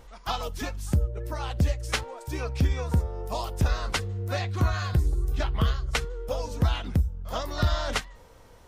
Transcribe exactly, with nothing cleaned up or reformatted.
Hollow tips, the projects, still kills, hard times, bad crimes. Got mines, hoes riding, I'm lying.